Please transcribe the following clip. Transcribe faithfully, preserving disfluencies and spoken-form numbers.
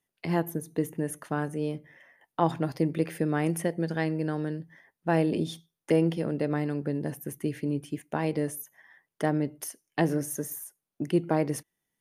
Herzensbusiness quasi auch noch den Blick für Mindset mit reingenommen, weil ich denke und der Meinung bin, dass das definitiv beides damit also, es ist geht beides